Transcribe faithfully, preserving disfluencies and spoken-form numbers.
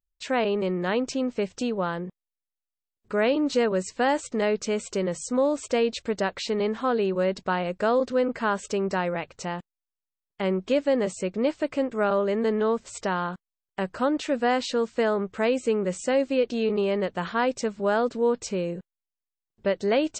train in nineteen fifty-one. Granger was first noticed in a small stage production in Hollywood by a Goldwyn casting director, and given a significant role in The North Star, a controversial film praising the Soviet Union at the height of World War Two. But later